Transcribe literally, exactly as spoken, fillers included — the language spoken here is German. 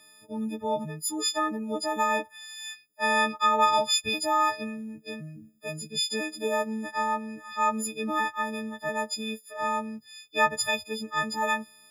ungeborenen Zustand im Mutterleib, ähm, aber auch später, in, in, wenn sie gestillt werden, ähm, haben sie immer einen relativ ähm, ja, beträchtlichen Anteil an